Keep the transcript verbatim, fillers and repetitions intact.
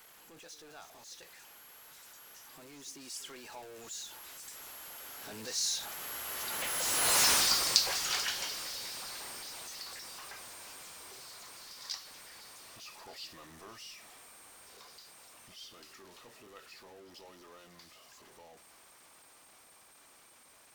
we'll just do that. I'll stick, I'll use these three holes and this as cross members. Just say drill a couple of extra holes either end for the bob.